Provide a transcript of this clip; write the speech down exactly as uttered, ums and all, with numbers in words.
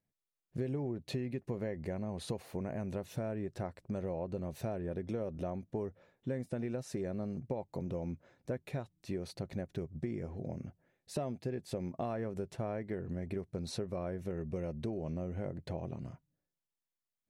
Velourtyget på väggarna och sofforna ändrar färg i takt med raden av färgade glödlampor längs den lilla scenen bakom dem där Kat just har knäppt upp B H:n. Samtidigt som Eye of the Tiger med gruppen Survivor börjar dåna ur högtalarna.